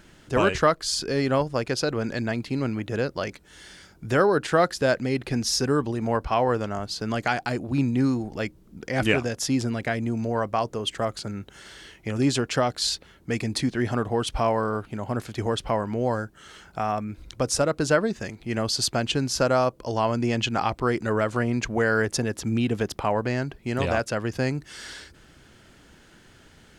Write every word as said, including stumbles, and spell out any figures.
There like, were trucks, uh, you know, like I said, when in nineteen when we did it, like there were trucks that made considerably more power than us, and like I, I we knew like after yeah. that season, like I knew more about those trucks, and you know these are trucks making two, three hundred horsepower, you know, one hundred fifty horsepower more. Um, but setup is everything, you know, suspension setup, allowing the engine to operate in a rev range where it's in its meat of its power band, you know, yeah. that's everything.